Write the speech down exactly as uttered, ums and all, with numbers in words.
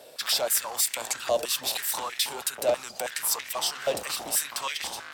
Du scheiß Hausbattle, hab ich mich gefreut, hörte deine Battles und war schon halt echt mies enttäuscht.